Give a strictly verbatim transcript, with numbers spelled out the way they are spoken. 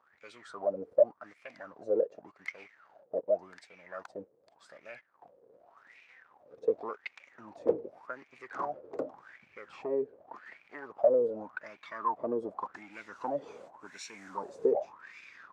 There's also one in the front, and the front one is electrically controlled by the internal lighting. Start there. Take a look into the front of the car. Let's show all the panels and uh, cargo panels have got the leather finish with the same white stitch.